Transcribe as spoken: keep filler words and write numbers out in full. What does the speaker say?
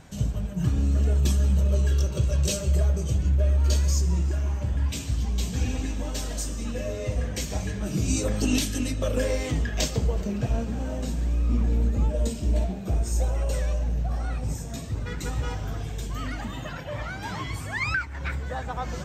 Mahirap tuloy-tuloy pa rin. Ito pa kailangan. Hindi lang kinabukasan.